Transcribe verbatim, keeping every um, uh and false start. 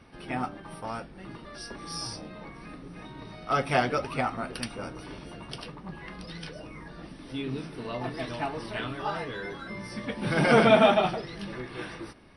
Count five, six. Okay, I got the count right, thank God. Do you loop the levels you don't count it right, or?